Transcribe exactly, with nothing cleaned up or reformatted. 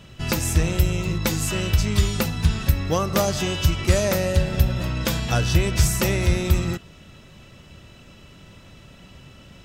Te sente, sente, quando a gente quer, a gente sente.